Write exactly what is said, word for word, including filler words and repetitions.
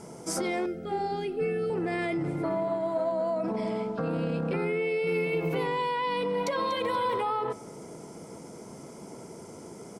Simple human form, he even died on a